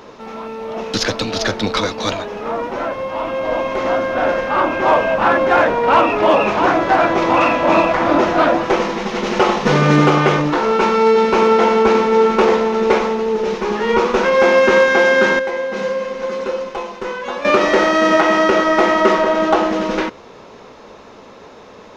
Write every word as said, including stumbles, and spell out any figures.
ぶつかってもぶつかっても壁は壊れない。